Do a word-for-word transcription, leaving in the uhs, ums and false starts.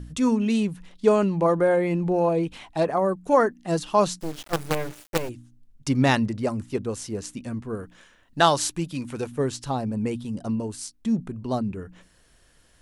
do leave yon barbarian boy at our court as hostage of their faith," demanded young Theodosius the emperor, now speaking for the first time and making a most stupid blunder.